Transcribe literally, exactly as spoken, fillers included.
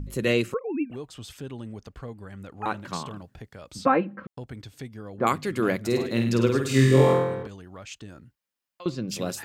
today for Wilkes was fiddling with the program that ran external pickups, Bike. hoping to figure a way Doctor directed and delivered to your door. Billy rushed in. Thousands less